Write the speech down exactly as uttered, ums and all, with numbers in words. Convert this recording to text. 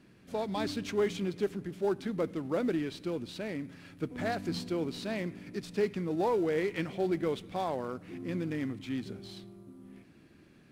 Thought my situation is different before too, but the remedy is still the same. The path is still the same. It's taking the low way in Holy Ghost power in the name of Jesus.